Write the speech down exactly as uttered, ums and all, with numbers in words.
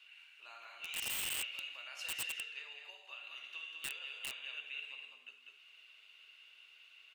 là là khi mà NASA xây dựng cái ô cốp và tôi tôi nhớ là nhằm nhân viên mà được được